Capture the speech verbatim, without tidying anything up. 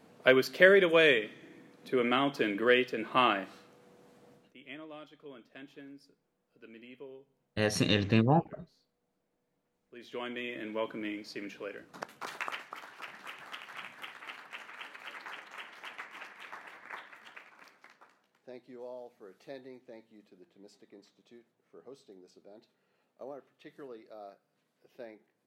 I was carried away to a mountain great and high. The analogical intentions of the medieval... É assim, ele tem vontade. Please join me in welcoming Stephen Schlater. Thank you all for attending. Thank you to the Thomistic Institute for hosting this event. I want to particularly uh, thank